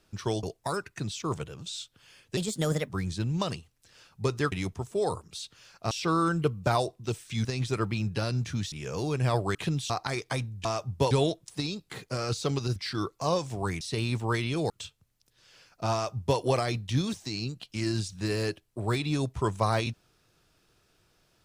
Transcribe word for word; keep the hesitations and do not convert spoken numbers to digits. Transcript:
control aren't conservatives. They just know that it brings in money. But their video performs. Uh, concerned about the few things that are being done to C E O and how radio, uh, I, I uh, but don't think uh, some of the future of radio save radio. Uh, but what I do think is that radio provide